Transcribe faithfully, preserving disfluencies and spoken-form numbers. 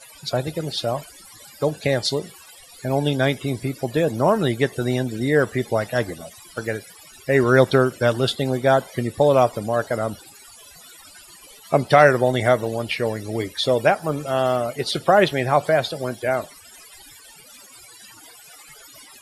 So I think in the South, don't cancel it. And only nineteen people did. Normally you get to the end of the year, people are like, I give up. Forget it. Hey, realtor, that listing we got, can you pull it off the market? I'm I'm tired of only having one showing a week. So that one, uh, it surprised me how fast it went down.